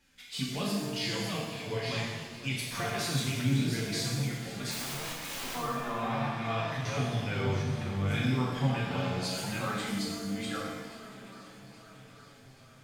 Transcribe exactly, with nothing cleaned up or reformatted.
He wasn't joking. Like, its premise is being used really simply. For uh, control node, and your opponent does, and then our teams